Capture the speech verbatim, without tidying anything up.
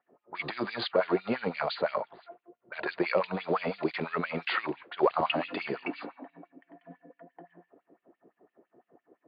We do this by renewing ourselves. That is the only way we can remain true to our ideals.